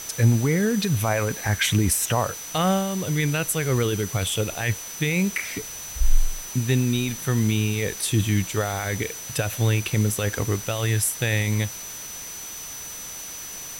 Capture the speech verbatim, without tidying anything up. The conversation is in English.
And where did Violet actually start? Um, I mean, that's like a really big question. I think the need for me to do drag definitely came as like a rebellious thing.